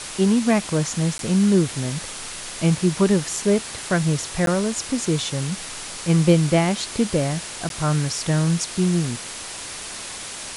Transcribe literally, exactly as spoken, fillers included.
any recklessness in movement, and he would have slipped from his perilous position and been dashed to death upon the stones beneath.